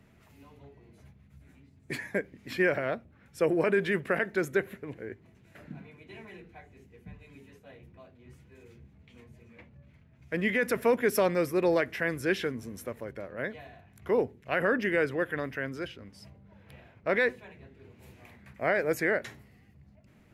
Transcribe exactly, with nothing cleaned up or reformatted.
No vocals. Yeah. So what did you practice differently? I mean, we didn't really practice differently. We just like got used to no singer. And you get to focus on those little like transitions and stuff like that, right? Yeah. Cool. I heard you guys working on transitions. Yeah. Okay. All right, let's hear it.